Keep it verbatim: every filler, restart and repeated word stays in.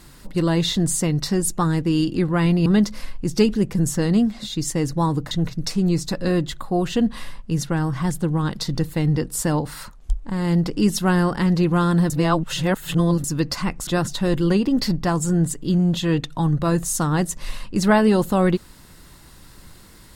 Population centres by the Iranian government is deeply concerning. She says while the country continues to urge caution, Israel has the right to defend itself. And Israel and Iran have vowed of attacks just heard, leading to dozens injured on both sides. Israeli authorities